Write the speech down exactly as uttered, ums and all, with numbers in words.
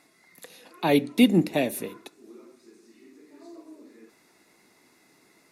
I didn't have it.